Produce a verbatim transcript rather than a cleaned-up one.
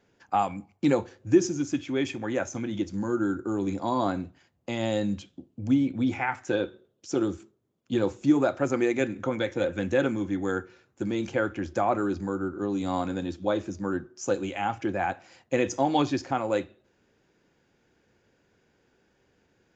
Um, you know, this is a situation where, yeah, somebody gets murdered early on, and we we have to sort of, you know, feel that presence. I mean, again, going back to that Vendetta movie where the main character's daughter is murdered early on, and then his wife is murdered slightly after that, and it's almost just kind of like